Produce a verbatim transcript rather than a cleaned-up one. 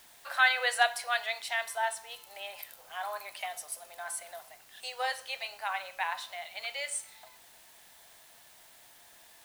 Kanye was up two hundred champs last week, and he, I don't want to get canceled, so let me not say nothing. He was giving Kanye passionate, and it is